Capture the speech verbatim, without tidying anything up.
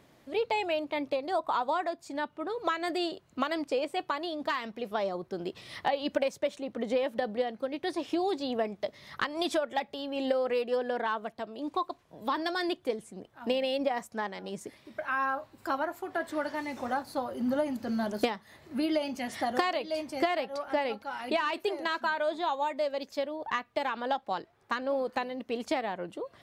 Every time ఏంటంటే అండి ఒక అవార్డు వచ్చినప్పుడు మనది మనం చేసే పని ఇంకా యాంప్లిఫై అవుతుంది. ఇప్పుడు ఎస్పెషల్లీ ఇప్పుడు జేఎఫ్డబ్ల్యూ అనుకోండి, it was a huge event. అన్ని చోట్ల టీవీలో రేడియోలో రావటం, ఇంకొక వంద మందికి తెలిసింది నేనేం చేస్తున్నాను అనేసి. ఇప్పుడు ఆ కవర్ ఫోటో చూడగానే కూడా సో ఇందులో ఇంత ఉన్నారు, వీళ్ళు ఏం చేస్తారు. Correct correct correct yeah I think నాకు ఆ రోజు అవార్డు ఎవరిచ్చారు, యాక్టర్ అమలా పాల్. తను తనని పిలిచారు ఆ రోజు.